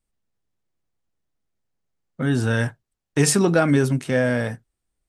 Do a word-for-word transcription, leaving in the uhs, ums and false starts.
Pois é. Esse lugar mesmo que é